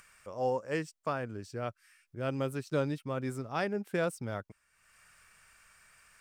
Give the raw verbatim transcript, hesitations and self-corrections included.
Oh, echt peinlich, ja. Kann man sich da nicht mal diesen einen Vers merken?